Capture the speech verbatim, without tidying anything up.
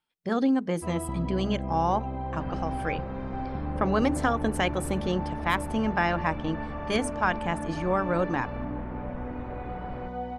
building a business, and doing it all alcohol-free. From women's health and cycle syncing to fasting and biohacking, this podcast is your roadmap.